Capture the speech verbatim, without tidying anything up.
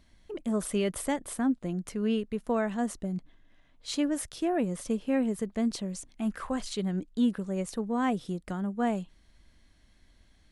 Ilse had set something to eat before her husband. She was curious to hear his adventures and questioned him eagerly as to why he had gone away.